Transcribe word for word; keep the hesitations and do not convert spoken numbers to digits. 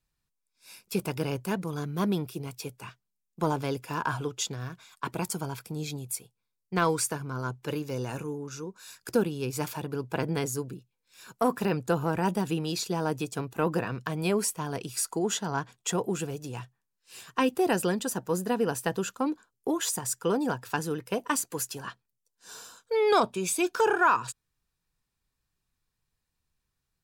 Teta Gréta bola maminkina teta. Bola veľká a hlučná a pracovala v knižnici. Na ústach mala priveľa rúžu, ktorý jej zafarbil predné zuby. Okrem toho rada vymýšľala deťom program a neustále ich skúšala, čo už vedia. Aj teraz, len čo sa pozdravila s tatuškom, už sa sklonila k Fazuľke a spustila. No ty si krás.